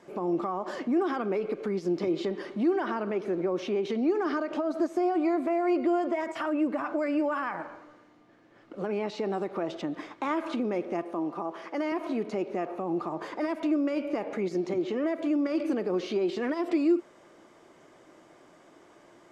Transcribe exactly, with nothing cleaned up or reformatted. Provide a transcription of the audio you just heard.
phone call. You know how to make a presentation. You know how to make the negotiation. You know how to close the sale. You're very good. That's how you got where you are. But let me ask you another question. After you make that phone call, and after you take that phone call, and after you make that presentation, and after you make the negotiation, and after you